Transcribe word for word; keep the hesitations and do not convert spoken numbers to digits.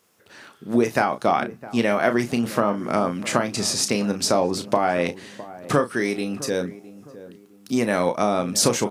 without God. You know, everything from um, trying to sustain themselves by procreating to, you know, um, social